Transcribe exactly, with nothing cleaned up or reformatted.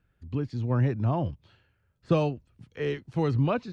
blitzes weren't hitting home. So it, for as much